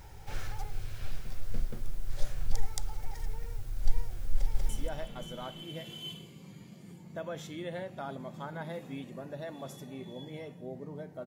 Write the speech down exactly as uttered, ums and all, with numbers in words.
है, अजराकी है, तबशीर है, ताल मखाना है, बीज बंद है, मस्तगी रोमी है, गोगरू है।